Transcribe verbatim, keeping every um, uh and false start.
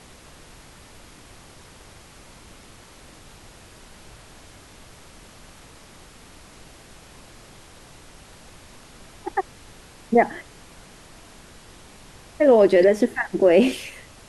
没有，这个我觉得是犯规。